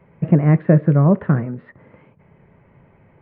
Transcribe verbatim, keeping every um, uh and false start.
I can access at all times.